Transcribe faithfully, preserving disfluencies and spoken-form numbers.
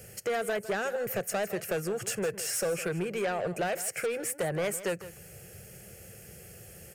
der seit Jahren verzweifelt versucht, mit Social Media und Livestreams der nächste